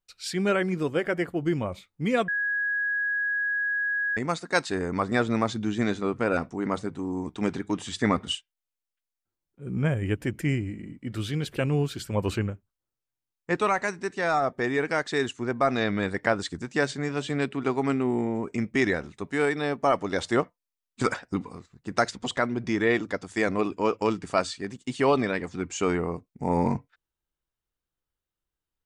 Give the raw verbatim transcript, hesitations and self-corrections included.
Σήμερα είναι η δωδέκατη εκπομπή μας. Μία... Είμαστε, κάτσε, μας νοιάζουν εμάς οι ντουζίνες εδώ πέρα που είμαστε του, του μετρικού του συστήματος. Ε, ναι, γιατί τι, οι ντουζίνες πιανού συστήματος είναι. Ε, τώρα κάτι τέτοια περίεργα, ξέρεις, που δεν πάνε με δεκάδες και τέτοια, συνήθως είναι του λεγόμενου Imperial, το οποίο είναι πάρα πολύ αστείο. Κοιτάξτε πώς κάνουμε derail κατευθείαν όλη, ό, όλη τη φάση. Γιατί είχε όνειρα για αυτό το επεισόδιο ο,